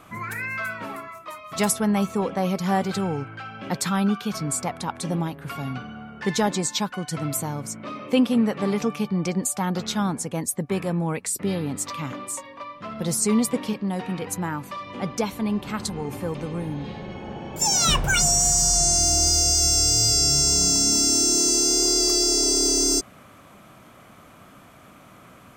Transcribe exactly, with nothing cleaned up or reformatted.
Just when they thought they had heard it all, a tiny kitten stepped up to the microphone. The judges chuckled to themselves, thinking that the little kitten didn't stand a chance against the bigger, more experienced cats. But as soon as the kitten opened its mouth, a deafening caterwaul filled the room.